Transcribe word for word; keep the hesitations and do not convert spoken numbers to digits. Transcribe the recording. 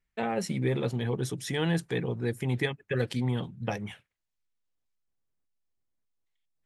y ver las mejores opciones, pero definitivamente la quimio daña.